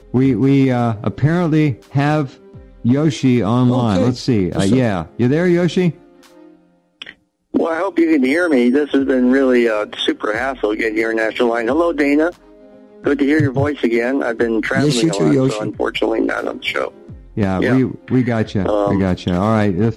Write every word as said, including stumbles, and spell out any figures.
We we uh, apparently have Yoshi online. Okay. Let's see. Uh, yeah. You there, Yoshi? Well, I hope you can hear me. This has been really a super hassle getting here in National Line. Hello, Dana. Good to hear your voice again. I've been traveling yes, you a too, lot, Yoshi. So unfortunately not on the show. Yeah, yeah. we we got you. Um, we got you. All right.